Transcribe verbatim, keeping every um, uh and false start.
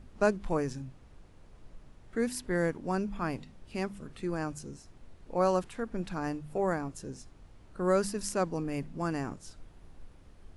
Bug poison. Proof spirit one pint, camphor two ounces, oil of turpentine four ounces, corrosive sublimate one ounce.